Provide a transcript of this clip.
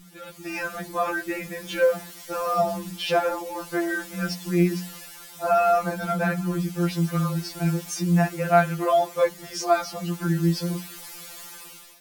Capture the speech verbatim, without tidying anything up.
The like modern day ninja, um, Shadow Warfare, yes please. Um, and then I'm that noisy person, but I haven't seen that yet either, but all like these last ones are pretty recent.